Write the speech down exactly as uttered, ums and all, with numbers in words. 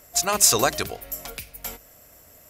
It's not selectable.